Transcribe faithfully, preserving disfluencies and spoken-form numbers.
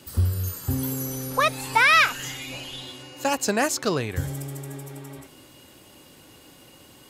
What's that? That's an escalator.